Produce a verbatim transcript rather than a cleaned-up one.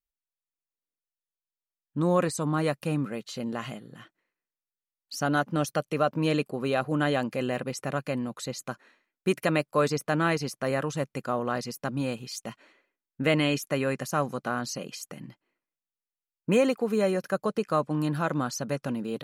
Nuorisomaja Cambridgein lähellä. Sanat nostattivat mielikuvia hunajankellervistä rakennuksista, pitkämekkoisista naisista ja rusettikaulaisista miehistä, veneistä, joita sauvotaan seisten. Mielikuvia, jotka kotikaupungin harmaassa betoniviidakkossa